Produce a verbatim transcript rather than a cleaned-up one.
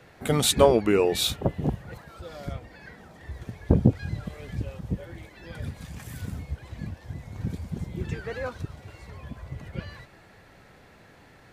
And the snowmobiles. YouTube video?